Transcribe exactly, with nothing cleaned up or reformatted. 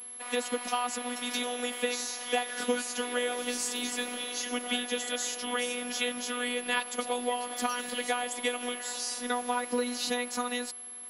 This would possibly be the only thing that could derail his season. It would be just a strange injury, and that took a long time for the guys to get him loose. You know, likely Shanks on his